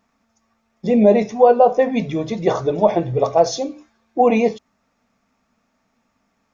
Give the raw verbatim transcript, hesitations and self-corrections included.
Lemmer i twalaḍ tavidyut i d-ixdem Muḥend Belqasem, ur iyi-ttwaliɣ.